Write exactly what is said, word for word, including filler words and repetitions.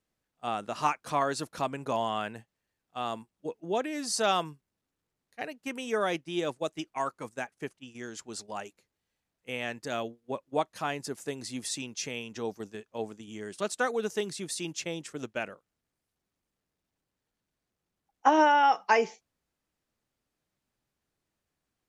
Uh, the hot cars have come and gone. Um, what what is um, kind of give me your idea of what the arc of that fifty years was like, and uh, what what kinds of things you've seen change over the over the years. Let's start with the things you've seen change for the better. Uh, I